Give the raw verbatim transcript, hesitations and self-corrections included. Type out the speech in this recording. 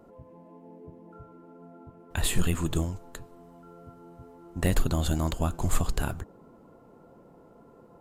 Assurez-vous donc d'être dans un endroit confortable.